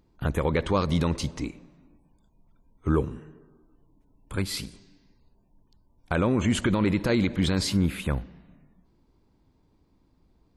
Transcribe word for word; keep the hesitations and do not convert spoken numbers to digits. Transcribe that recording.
Interrogatoire d'identité. Long. Précis. Allant jusque dans les détails les plus insignifiants.